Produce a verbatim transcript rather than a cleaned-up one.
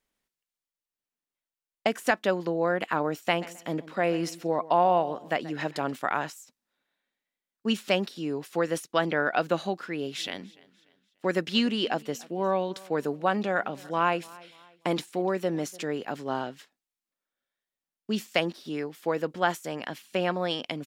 Accept, O Lord, our thanks and praise for all that you have done for us. We thank you for the splendor of the whole creation, for the beauty of this world, for the wonder of life, and for the mystery of love. We thank you for the blessing of family and